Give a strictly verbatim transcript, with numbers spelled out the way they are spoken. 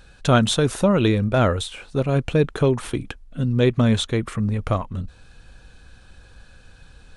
I am so thoroughly embarrassed that I pled cold feet and made my escape from the apartment.